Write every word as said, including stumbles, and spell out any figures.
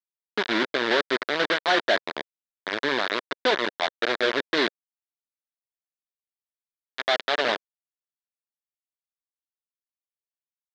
youth and work with immigrant rights activists, raising money for children's hospitals overseas. How about another one?